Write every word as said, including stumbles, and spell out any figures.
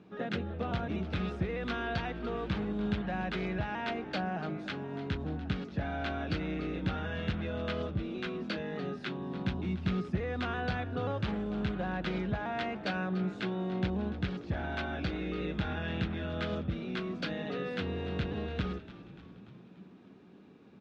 The big body to say my life no good, I dey like I'm so. Charlie, mind your business, oh. If you say my life no good, I dey like I'm so. Charlie, mind your business.